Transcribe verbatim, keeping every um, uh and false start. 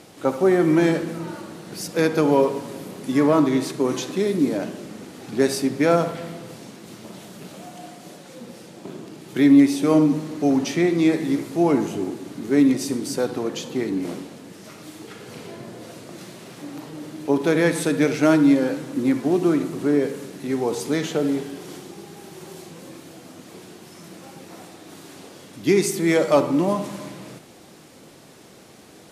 Какое мы с этого евангельского чтения для себя привнесем поучение и пользу, вынесем с этого чтения? Повторять содержание не буду, вы его слышали. Действие одно,